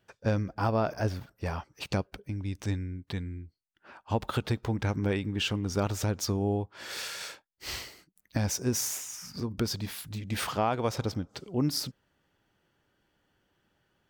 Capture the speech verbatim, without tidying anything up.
Ähm, aber also ja, ich glaube irgendwie den, den Hauptkritikpunkt haben wir irgendwie schon gesagt, ist halt so, es ist so ein bisschen die, die, die Frage, was hat das mit uns zu